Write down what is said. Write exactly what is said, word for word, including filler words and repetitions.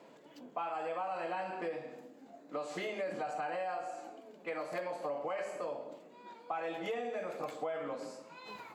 para llevar adelante los fines, las tareas que nos hemos propuesto para el bien de nuestros pueblos.